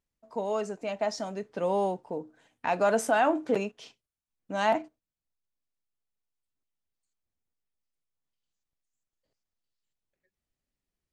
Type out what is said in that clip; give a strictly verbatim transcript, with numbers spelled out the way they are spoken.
coisa, tem a questão de troco. Agora só é um clique, não é?